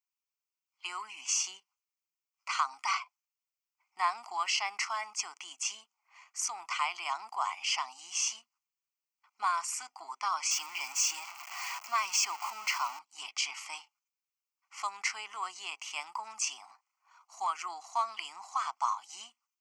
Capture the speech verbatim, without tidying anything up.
刘禹锡，唐代。南国山川就地基，宋台两馆上依稀。马嘶古道行人歇，麦秀空城野雉飞。风吹落叶田宫景，或入荒林画宝衣。